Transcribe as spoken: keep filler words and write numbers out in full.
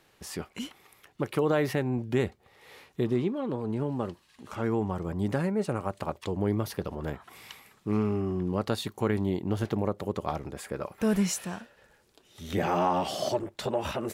ですよ。まあ、兄弟船で、で今の日本丸海王丸はにだいめじゃなかったかと思いますけどもね、うーん私これに乗せてもらったことがあるんですけど、どうでした？いやー本当の反